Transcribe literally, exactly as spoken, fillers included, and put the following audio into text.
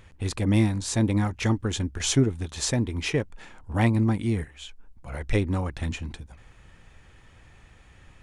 His commands sending out jumpers in pursuit of the descending ship rang in my ears, but I paid no attention to them.